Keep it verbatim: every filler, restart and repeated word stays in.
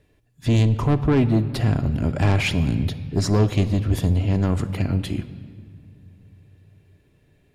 The incorporated town of Ashland is located within Hanover County.